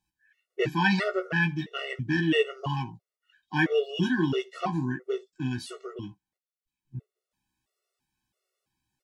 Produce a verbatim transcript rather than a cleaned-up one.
If I have a magnet I embedded in a model, I will literally cover it with uh, super glue.